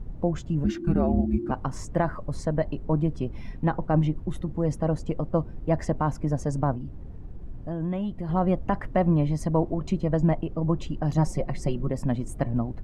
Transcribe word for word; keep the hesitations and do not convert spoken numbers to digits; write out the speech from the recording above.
pouští veškerá logika a strach o sebe i o děti. Na okamžik ustupuje starosti o to, jak se pásky zase zbaví. Lne jí k hlavě tak pevně, že sebou určitě vezme i obočí a řasy, až se jí bude snažit strhnout.